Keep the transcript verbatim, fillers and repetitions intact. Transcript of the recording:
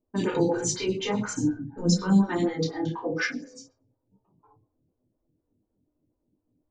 under August D. Jackson, who was well-mannered and cautious.